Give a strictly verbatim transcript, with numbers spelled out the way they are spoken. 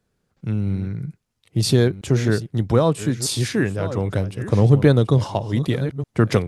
嗯，一些就是你不要去歧视人家这种感觉，可能会变得更好一点，就是整